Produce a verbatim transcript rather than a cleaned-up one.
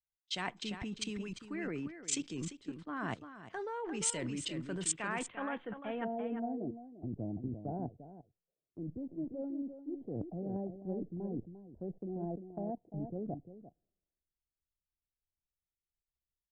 ChatGPT we queried, seeking to fly. Hello, we said, reaching for the sky. Tell us if A I and don't be shy. In business learning future, A I's great might, personalized tasks and data.